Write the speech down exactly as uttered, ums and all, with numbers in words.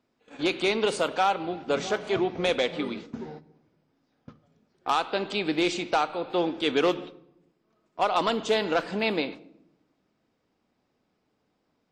ये केंद्र सरकार मूक दर्शक के रूप में बैठी हुई आतंकी विदेशी ताकतों के विरुद्ध और अमन चैन रखने में